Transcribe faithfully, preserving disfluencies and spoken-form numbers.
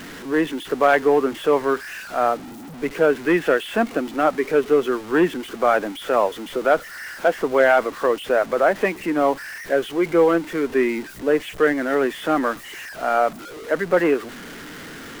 reasons to buy gold and silver uh, because these are symptoms, not because those are reasons to buy themselves. And so that's, that's the way I've approached that. But I think, you know, as we go into the late spring and early summer, uh, everybody is